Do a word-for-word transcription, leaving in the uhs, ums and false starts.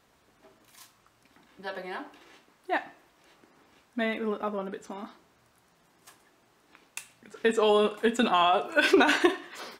Is that big enough? Yeah. Maybe the other one a bit smaller. It's, it's all, it's an art.